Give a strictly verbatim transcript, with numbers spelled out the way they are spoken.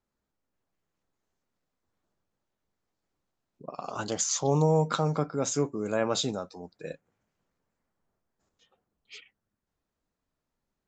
わあ、じゃあその感覚がすごく羨ましいなと思って。